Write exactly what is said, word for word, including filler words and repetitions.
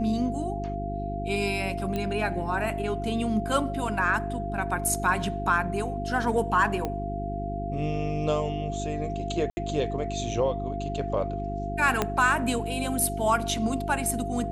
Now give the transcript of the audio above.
domingo, é, que eu me lembrei agora, eu tenho um campeonato para participar de pádel. Tu já jogou pádel? Hum, não, não sei nem o que, que é. O que, que é? Como é que se joga? O que, que é pádel? Cara, o pádel, ele é um esporte muito parecido com o